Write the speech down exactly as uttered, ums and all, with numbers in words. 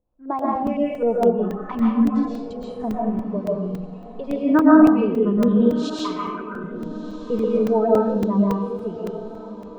My dear Rohini, I need to do something for you. It is not really a niche activity. It is a war in the United States.